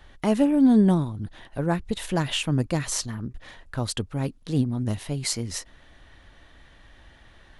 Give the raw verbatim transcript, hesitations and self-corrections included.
Ever and anon a rapid flash from a gas lamp cast a bright gleam on their faces.